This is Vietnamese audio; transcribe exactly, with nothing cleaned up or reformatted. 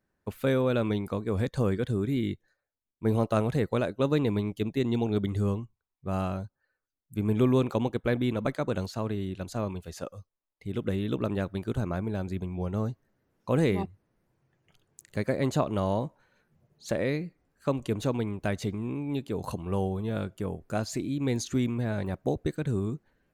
có fail hay là mình có kiểu hết thời các thứ thì mình hoàn toàn có thể quay lại clubbing để mình kiếm tiền như một người bình thường. Và vì mình luôn luôn có một cái plan B nó backup ở đằng sau thì làm sao mà mình phải sợ. Thì lúc đấy lúc làm nhạc mình cứ thoải mái mình làm gì mình muốn thôi. Có thể yeah. cái cách anh chọn nó sẽ không kiếm cho mình tài chính như kiểu khổng lồ, như là kiểu ca sĩ mainstream hay là nhạc pop biết các thứ,